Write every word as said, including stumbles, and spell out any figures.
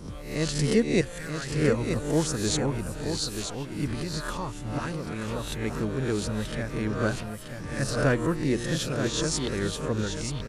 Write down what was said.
And if, if you feel the force of this organ, the force of this organ, you begin to cough violently enough to make the windows in the cafe wet, and to divert the attention of the chess players from their game.